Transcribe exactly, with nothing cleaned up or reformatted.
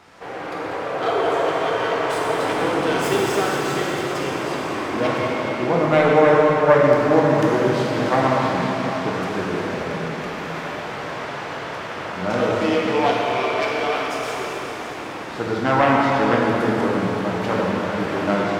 You want to know why, why the important is the balance different no. So there's no answer to anything when I'm telling people know.